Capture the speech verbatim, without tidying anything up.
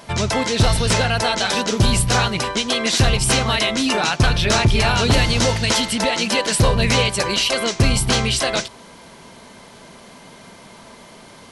Мой путь лежал сквозь города, даже другие страны. Мне не мешали все моря мира, а также океан. Но я не мог найти тебя нигде, ты словно ветер. Исчезла ты с ней, мечта как